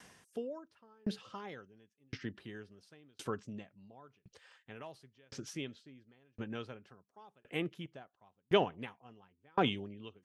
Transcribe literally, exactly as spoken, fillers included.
four times higher than its industry peers, and the same is for its net margin. And it all suggests that C M C's management knows how to turn a profit and keep that profit going. Now, unlike value, when you look at